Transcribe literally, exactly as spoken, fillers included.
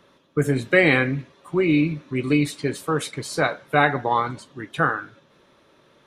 With his band, Cui released his first cassette, "Vagabonds Return".